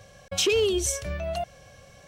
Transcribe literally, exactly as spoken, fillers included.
Cheese!